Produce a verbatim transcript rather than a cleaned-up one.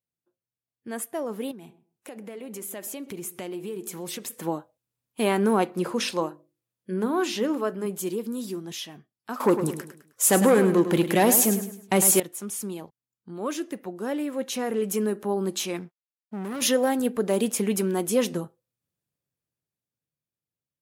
Настало время, когда люди совсем перестали верить в волшебство, и оно от них ушло. Но жил в одной деревне юноша, охотник. Собой он был прекрасен, а сердцем смел. Может, и пугали его чары ледяной полночи, но желание подарить людям надежду